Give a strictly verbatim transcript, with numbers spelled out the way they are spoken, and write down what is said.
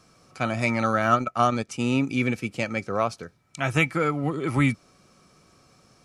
kind of hanging around on the team, even if he can't make the roster. I think uh, if we